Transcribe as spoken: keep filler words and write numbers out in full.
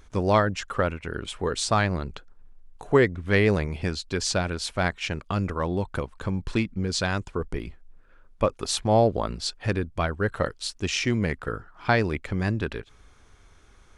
The large creditors were silent, Quig veiling his dissatisfaction under a look of complete misanthropy. But the small ones, headed by Rickarts, the shoemaker, highly commended it.